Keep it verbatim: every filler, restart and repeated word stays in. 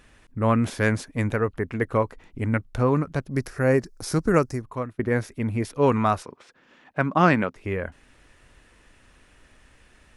"Nonsense," interrupted Lecoq in a tone that betrayed superlative confidence in his own muscles. "Am I not here?"